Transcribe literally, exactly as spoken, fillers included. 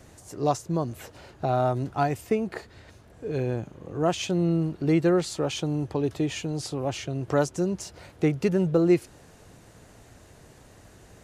Last month, um, I think uh, Russian leaders, Russian politicians, Russian president, they didn't believe